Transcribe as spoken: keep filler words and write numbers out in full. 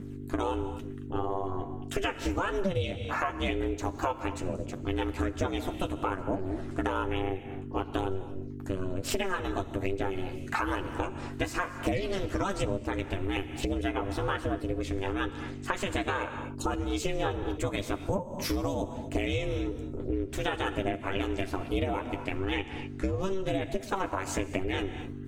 그런 어, 투자 기관들이 하기에는 적합할지 모르죠. 왜냐하면 결정의 속도도 빠르고 그 다음에 어떤 그 실행하는 것도 굉장히 강하니까. 근데 사, 개인은 그러지 못하기 때문에 지금 제가 무슨 말씀을 드리고 싶냐면, 사실 제가 건 이십 년 이쪽에 있었고 주로 개인 투자자들에 관련돼서 일해왔기 때문에 그분들의 특성을 봤을 때는